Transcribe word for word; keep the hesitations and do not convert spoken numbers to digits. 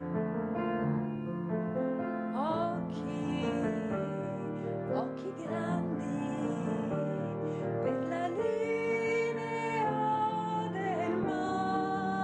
Occhi, occhi grandi per la linea del mare.